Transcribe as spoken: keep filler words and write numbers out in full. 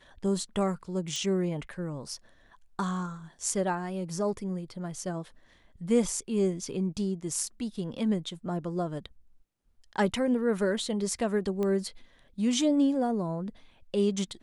those dark, luxuriant curls. "Ah," said I exultingly to myself, "this is indeed the speaking image of my beloved." I turned the reverse and discovered the words Eugénie Lalande, aged